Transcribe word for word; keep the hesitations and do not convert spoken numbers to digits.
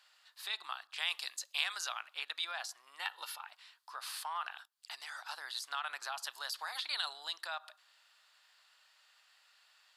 Figma, Jenkins, Amazon, A W S, Netlify, Grafana, and there are others. It's not an exhaustive list. We're actually going to link up